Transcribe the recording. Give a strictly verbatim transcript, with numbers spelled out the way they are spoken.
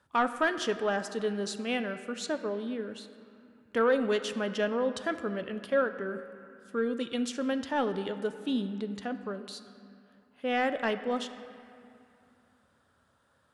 Our friendship lasted in this manner for several years, during which my general temperament and character, through the instrumentality of the fiend intemperance, had I blushed